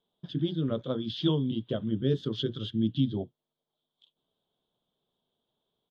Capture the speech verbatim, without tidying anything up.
recibido una tradición y que a mi vez os he transmitido.